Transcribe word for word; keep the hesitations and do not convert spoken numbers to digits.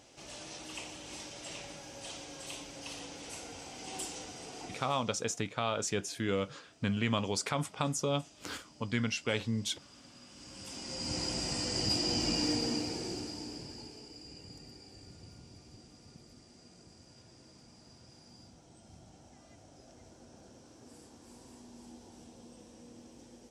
Und das S D K ist jetzt für einen Lehmann-Russ Kampfpanzer und dementsprechend